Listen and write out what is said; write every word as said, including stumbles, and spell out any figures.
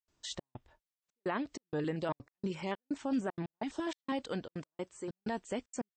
starb, gelangte Bellenden an die Herren von seinem Eiferkeit und um dreizehnhundertsechsundachtzig